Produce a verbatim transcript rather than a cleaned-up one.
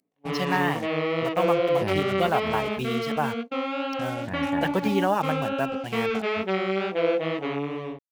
ไม่ใช่ง่าย มันต้องบาง บางทีมันก็แบบหลายปีใช่เปล่า เออ ใช่ ๆ แต่ก็ดีแล้วอะ มันเหมือนแบบ ยังไงแบบ